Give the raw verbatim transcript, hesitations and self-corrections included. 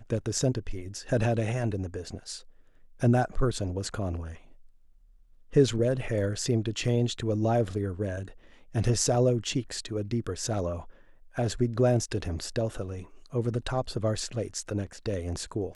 that the centipedes had had a hand in the business, and that person was Conway. His red hair seemed to change to a livelier red, and his sallow cheeks to a deeper sallow, as we glanced at him stealthily over the tops of our slates the next day in school.